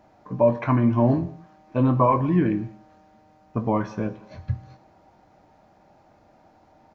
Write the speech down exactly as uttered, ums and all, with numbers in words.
"About coming home than about leaving," the boy said.